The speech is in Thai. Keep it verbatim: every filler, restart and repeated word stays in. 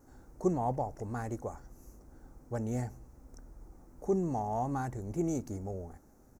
คุณหมอบอกผมมาดีกว่าวันนี้คุณหมอมาถึงที่นี่กี่โมง